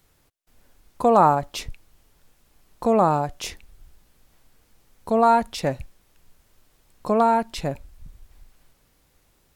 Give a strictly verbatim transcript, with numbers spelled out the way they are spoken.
koláč, koláč, koláče, koláče.